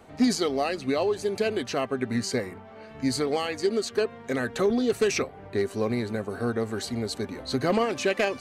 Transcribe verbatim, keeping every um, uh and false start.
These are the lines we always intended Chopper to be saying. These are the lines in the script and are totally official. Dave Filoni has never heard of or seen this video. So come on, check out